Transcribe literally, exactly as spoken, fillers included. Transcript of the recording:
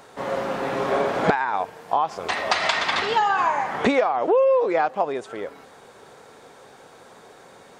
Bow. Awesome. P R. P R. Woo! Yeah, it probably is for you.